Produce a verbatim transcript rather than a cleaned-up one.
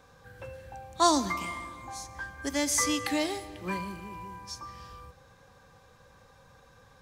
All the gals with their secret ways.